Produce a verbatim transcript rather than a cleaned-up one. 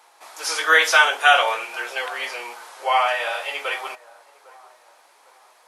This is a great sounding pedal, and there's no reason why uh, anybody wouldn't